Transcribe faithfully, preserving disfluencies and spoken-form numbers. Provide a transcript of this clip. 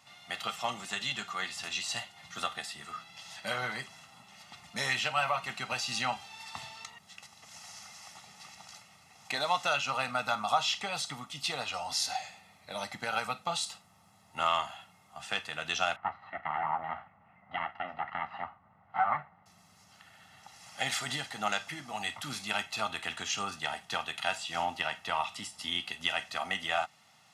Maître Franck vous a dit de quoi il s'agissait? Je vous en prie, asseyez-vous. Euh, oui, oui. Mais j'aimerais avoir quelques précisions. Quel avantage aurait Madame Raschke à ce que vous quittiez l'agence? Elle récupérerait votre poste? Non. En fait, elle a déjà un poste supérieur au mien. Directrice de création. Ah ouais? Il faut dire que dans la pub, on est tous directeurs de quelque chose. Directeur de création, directeur artistique, directeur média.